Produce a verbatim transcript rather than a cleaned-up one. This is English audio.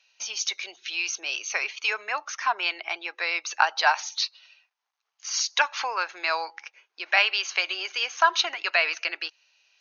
used to confuse me. So if your milks come in and your boobs are just stock full of milk, your baby's feeding, is the assumption that your baby's going to be